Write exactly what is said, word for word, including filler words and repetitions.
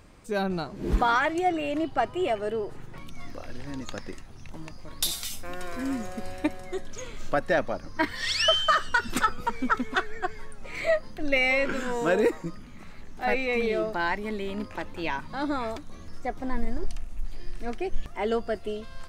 అన్న భార్య లేని పతి ఎవరు? భార్య లేని పతి పత్తి వ్యాపారం లేదు మరి. అయ్యయ్యో భార్య లేని పతియా? చెప్పనా నేను? Okay, allopathy,